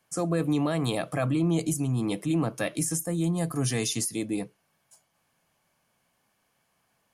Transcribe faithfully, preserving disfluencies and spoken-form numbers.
особое внимание проблеме изменения климата и состояния окружающей среды.